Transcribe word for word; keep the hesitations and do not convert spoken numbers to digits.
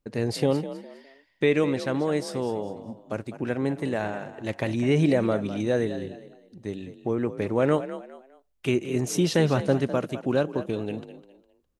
atención, pero me llamó eso particularmente la, la calidez y la amabilidad del, del pueblo peruano, que en sí ya es bastante particular porque donde